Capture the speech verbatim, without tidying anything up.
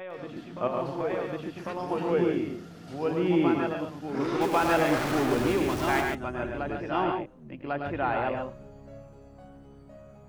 Rafael, deixa eu te falar uma coisa. Vou ali, uma panela no fogo, uma panela no fogo ali, uma carne, uma panela de televisão, tem que ir lá tirar ela.